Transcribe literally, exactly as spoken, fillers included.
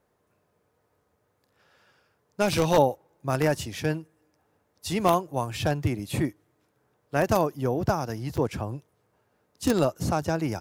那时候，玛利亚起身，急忙往山地里去，来到犹大的一座城，进了撒加利亚